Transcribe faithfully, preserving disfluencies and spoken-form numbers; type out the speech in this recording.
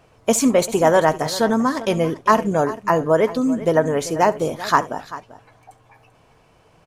Es investigadora taxónoma en el Arnold Arboretum de la Universidad de Harvard.